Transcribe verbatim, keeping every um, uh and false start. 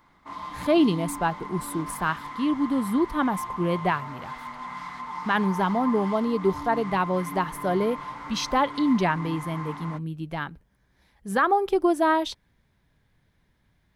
خیلی نسبت به اصول سختگیر بود و زود هم از کوره در میرفت. من اون زمان به عنوان یه دختر دوازده ساله بیشتر این جنبه زندگیمو میدیدم. زمان که گذشت